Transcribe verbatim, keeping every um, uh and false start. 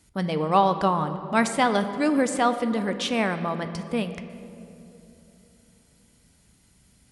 When they were all gone, Marcella threw herself into her chair a moment to think.